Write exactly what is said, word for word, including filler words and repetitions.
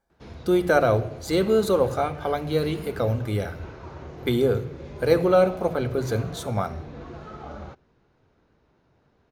टुइटाराव जेबो जर'खा फालांगियारि एकाउन्ट गैया। बेयो रेगुलार प्रफाइलफोरजों समान।